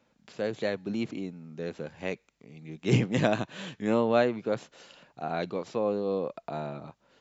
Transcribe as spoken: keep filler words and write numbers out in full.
precisely I believe in there's a hack in the game ya you know why because uh I got saw uh